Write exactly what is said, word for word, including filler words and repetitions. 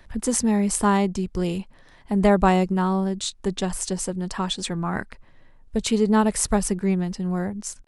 Princess Mary sighed deeply, and thereby acknowledged the justice of Natasha's remark, but she did not express agreement in words.